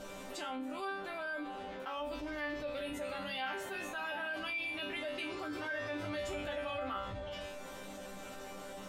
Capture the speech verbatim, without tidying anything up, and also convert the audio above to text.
ce-am vrut. Au avut mai multă dorință ca noi astăzi, dar noi ne pregătim în continuare pentru meciul care va urma.